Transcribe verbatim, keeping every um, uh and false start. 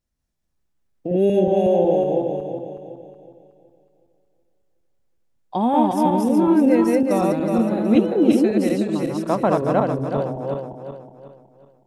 おお。ああ、そうなんですか。ウィーンに住んでる人なんですか、彼は。